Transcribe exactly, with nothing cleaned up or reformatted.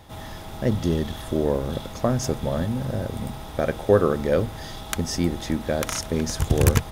I did for a class of mine uh, about a quarter ago. You can see that you've got space for